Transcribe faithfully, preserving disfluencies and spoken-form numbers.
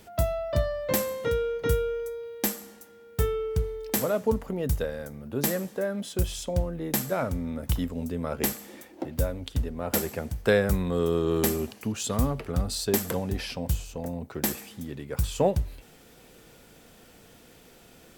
Voilà pour le premier thème. Deuxième thème, ce sont les dames qui vont démarrer. Les dames qui démarrent avec un thème euh, tout simple, hein, c'est dans les chansons que les filles et les garçons